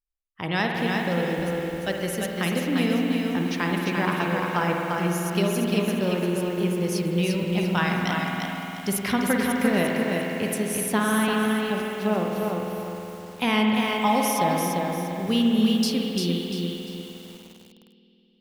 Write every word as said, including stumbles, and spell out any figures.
I know I have capabilities, but this is kind of new. I'm trying to figure out how to apply these skills and capabilities in this new environment. Discomfort is good. It's a sign of growth. And also, we need to be